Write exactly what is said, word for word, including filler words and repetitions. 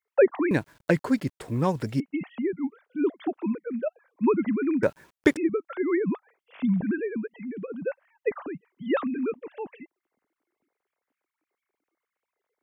ꯑꯩꯈꯣꯏꯅ ꯑꯩꯈꯣꯏꯒꯤ ꯊꯣꯡꯅꯥꯎꯗꯒꯤ ꯑꯦ.ꯁꯤ. ꯑꯗꯨ ꯂꯧꯊꯣꯛꯄ ꯃꯇꯝꯗ ꯃꯗꯨꯒꯤ ꯃꯅꯨꯡꯗ ꯄꯤꯛꯂꯤꯕ ꯈꯩꯔꯣꯏ ꯑꯃ ꯍꯤꯡꯗꯨꯅ ꯂꯩꯔꯝꯕ ꯊꯦꯡꯅꯕ ꯑꯗꯨꯗ ꯑꯩꯈꯣꯏ ꯌꯥꯝꯅ ꯉꯛꯄ ꯐꯥꯎꯈꯤ ꯫